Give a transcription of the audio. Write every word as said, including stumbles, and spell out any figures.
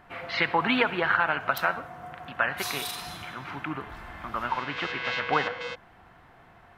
Se podría viajar al pasado y parece que en un futuro, nunca mejor dicho, quizás se pueda.